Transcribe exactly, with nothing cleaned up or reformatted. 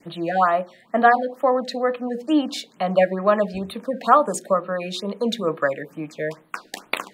G I, and I look forward to working with each and every one of you to propel this corporation into a brighter future.